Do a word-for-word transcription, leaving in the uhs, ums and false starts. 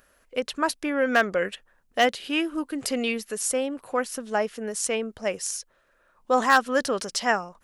It must be remembered that he who continues the same course of life in the same place will have little to tell